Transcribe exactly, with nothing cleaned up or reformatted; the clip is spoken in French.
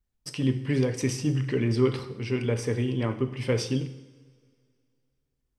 Parce qu'il est plus accessible que les autres jeux de la série, il est un peu plus facile.